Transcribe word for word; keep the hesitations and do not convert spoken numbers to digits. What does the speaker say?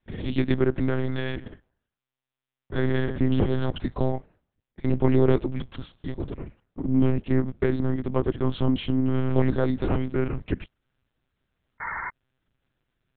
γιατί πρέπει να είναι ε, είναι οπτικό. Είναι πολύ ωραίο το Bluetooth γενικότερα. Ναι, και παίζει να και το battery consumption πολύ καλύτερα.